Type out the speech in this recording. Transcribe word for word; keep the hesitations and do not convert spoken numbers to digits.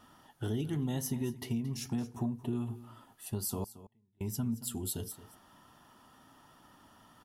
Regelmäßige Themenschwerpunkte versorgen den Leser mit Zusätzen.